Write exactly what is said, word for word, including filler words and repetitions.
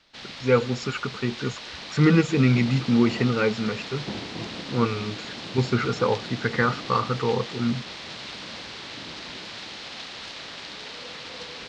sehr russisch geprägt ist, zumindest in den Gebieten, wo ich hinreisen möchte. Und Russisch ist ja auch die Verkehrssprache dort. Und